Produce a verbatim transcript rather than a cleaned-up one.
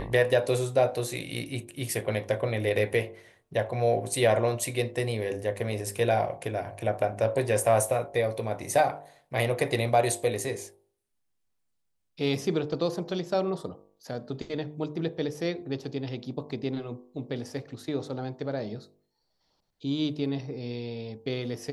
ver ya todos esos datos y, y- y- y se conecta con el E R P, ya como si llevarlo a un siguiente nivel, ya que me dices que la, que la, que la planta pues ya está bastante automatizada. Imagino que tienen varios P L Cs. Eh, sí, pero está todo centralizado en uno solo. O sea, tú tienes múltiples P L C, de hecho tienes equipos que tienen un, un P L C exclusivo solamente para ellos, y tienes eh, P L C